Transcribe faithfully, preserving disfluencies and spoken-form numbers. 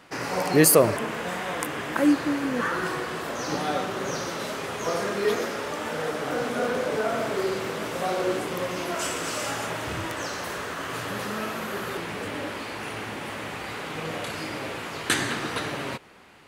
Listo. Ay,